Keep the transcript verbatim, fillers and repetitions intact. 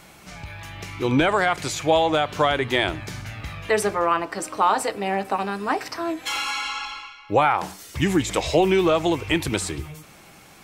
You'll never have to swallow that pride again. There's a Veronica's Claws at Marathon on Lifetime. Wow, you've reached a whole new level of intimacy.